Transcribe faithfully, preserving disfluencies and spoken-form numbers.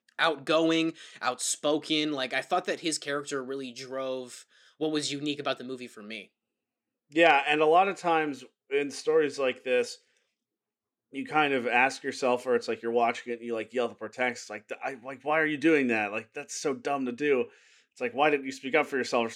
outgoing, outspoken. Like, I thought that his character really drove what was unique about the movie for me. Yeah, and a lot of times in stories like this, you kind of ask yourself, or it's like you're watching it and you like yell at the protagonist, like, I, like, why are you doing that? Like, that's so dumb to do. It's like, why didn't you speak up for yourself?